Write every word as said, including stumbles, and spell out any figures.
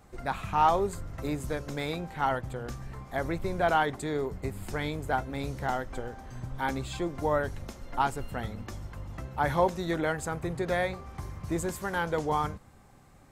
The house is the main character. Everything that I do, it frames that main character, and it should work as a frame. I hope that you learned something today. This is Fernando One.